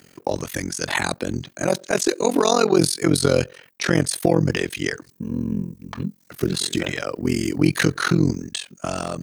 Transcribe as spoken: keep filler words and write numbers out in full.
all the things that happened. And that's it. Overall, it was it was a transformative year mm-hmm. for the studio. We we cocooned um,